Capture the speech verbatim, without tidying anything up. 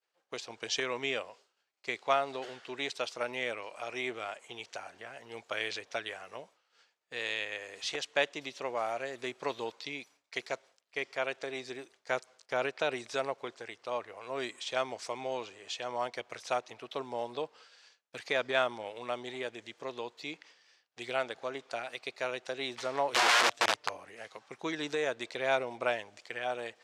questo è un pensiero mio, che quando un turista straniero arriva in Italia, in un paese italiano, eh, si aspetti di trovare dei prodotti che, che caratterizz caratterizzano quel territorio. Noi siamo famosi e siamo anche apprezzati in tutto il mondo perché abbiamo una miriade di prodotti di grande qualità e che caratterizzano i nostri territori. Ecco, per cui l'idea di creare un brand, di creare